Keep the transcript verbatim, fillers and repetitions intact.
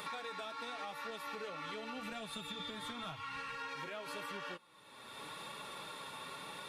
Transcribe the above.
Care dată a fost rău. Eu nu vreau să fiu pensionar. Vreau să fiu